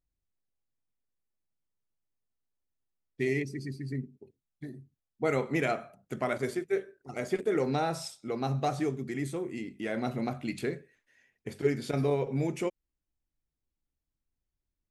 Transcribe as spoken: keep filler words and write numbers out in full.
Sí, sí, sí, sí, sí. Sí. Bueno, mira, te- para decirte, para decirte lo más, lo más básico que utilizo y, y además lo más cliché, estoy utilizando mucho